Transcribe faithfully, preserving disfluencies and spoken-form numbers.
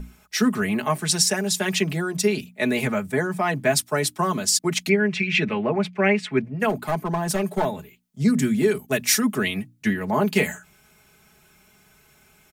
TruGreen offers a satisfaction guarantee, and they have a verified best price promise, which guarantees you the lowest price with no compromise on quality. You do you. Let TruGreen do your lawn care.